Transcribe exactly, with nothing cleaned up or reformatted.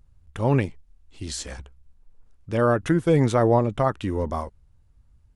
"Tony," he said, "there are two things I want to talk to you about."